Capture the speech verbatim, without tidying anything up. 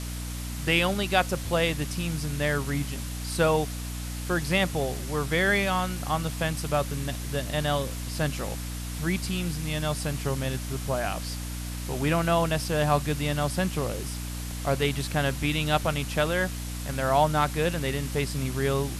they only got to play the teams in their region. So, for example, we're very on, on the fence about the, the N L Central. Three teams in the N L Central made it to the playoffs. But we don't know necessarily how good the N L Central is. Are they just kind of beating up on each other and they're all not good and they didn't face any real